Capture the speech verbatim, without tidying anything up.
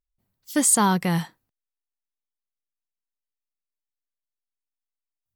Versager.